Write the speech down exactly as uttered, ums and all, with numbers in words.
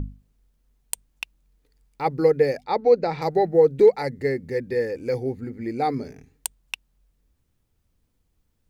Ablɔɖe abɔda habɔbɔ do age geɖe le hoʋiʋli la me.